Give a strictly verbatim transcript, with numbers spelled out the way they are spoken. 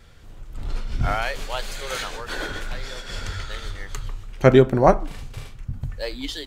Alright, why is the filter not working? How do you open the thing in here? How do you open what? Uh, usually